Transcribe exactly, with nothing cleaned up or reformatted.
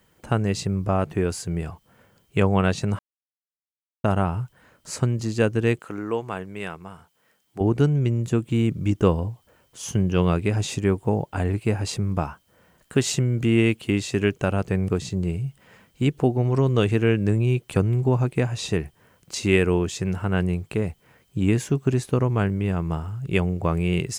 나타내신 바 되었으며 영원하신 따라 선지자들의 글로 말미암아 모든 민족이 믿어 순종하게 하시려고 알게 하신 바 그 신비의 계시를 따라 된 것이니 이 복음으로 너희를 능히 견고하게 하실 지혜로우신 하나님께 예수 그리스도로 말미암아 영광이